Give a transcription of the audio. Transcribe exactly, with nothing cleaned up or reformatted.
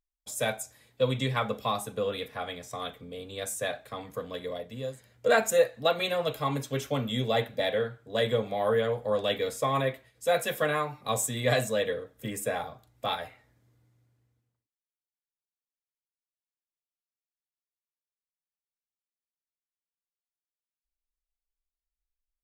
sets, that we do have the possibility of having a Sonic Mania set come from LEGO Ideas. But that's it. Let me know in the comments which one you like better, LEGO Mario or LEGO Sonic. So that's it for now. I'll see you guys later. Peace out. Bye.